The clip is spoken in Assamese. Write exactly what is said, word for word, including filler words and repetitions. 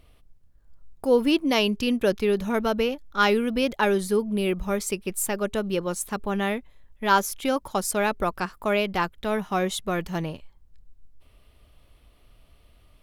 ক'ভিড নাইণ্টিন প্ৰতিৰোধৰ বাবে আয়ুৰ্বেদ আৰু যোগ নিৰ্ভৰ চিকিৎসাগত ব্যৱস্থাপনাৰ ৰাষ্ট্ৰীয় খচৰা প্ৰকাশ কৰে ডাক্টৰ হৰ্ষ বৰ্ধনে